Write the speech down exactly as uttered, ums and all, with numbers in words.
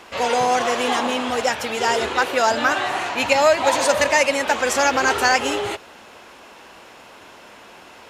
Color, de dinamismo y de actividad del espacio Alma, y que hoy, pues eso, cerca de quinientas personas van a estar aquí.